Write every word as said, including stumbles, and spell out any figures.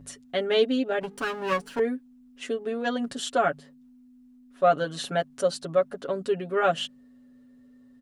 and maybe by the time we are through, she'll be willing to start. Father De Smet tossed the bucket onto the grass.